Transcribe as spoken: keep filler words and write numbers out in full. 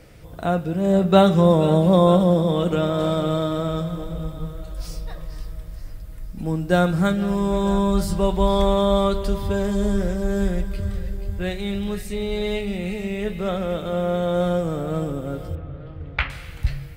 ابر بهارم موندم هنوز بابا تو فکر این مصیبت